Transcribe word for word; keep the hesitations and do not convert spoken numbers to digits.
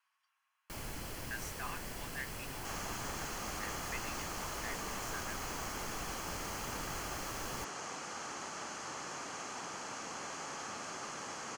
The start was at Eno and finish was at Saran.